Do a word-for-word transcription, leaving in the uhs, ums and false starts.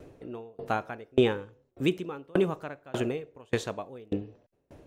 no ta kanek niya. Viti manto ni hakarak kaso ne prosesa baoin.